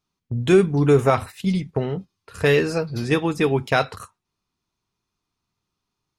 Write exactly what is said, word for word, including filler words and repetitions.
deux boulevard Philippon, treize, zéro zéro quatre